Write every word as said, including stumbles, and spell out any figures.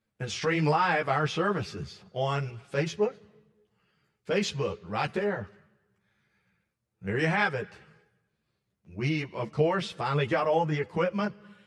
and stream live our services on Facebook. Facebook, right there. There you have it. We, of course, finally got all the equipment